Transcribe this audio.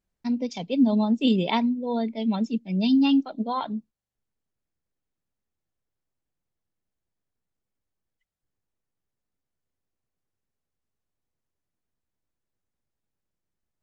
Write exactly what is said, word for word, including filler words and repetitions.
Ăn tôi chả biết nấu món gì để ăn luôn, cái món gì phải nhanh nhanh gọn gọn.